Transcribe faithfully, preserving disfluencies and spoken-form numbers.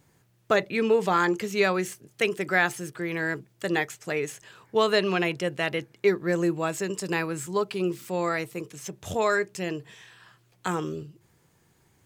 But you move on because you always think the grass is greener the next place. Well, then when I did that, it, it really wasn't. And I was looking for, I think, the support and um,